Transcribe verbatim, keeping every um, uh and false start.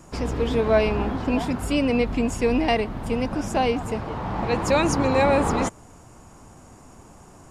Ще споживаємо, тому що ціни, ми пенсіонери, ціни кусаються. Раціон змінили, звісно.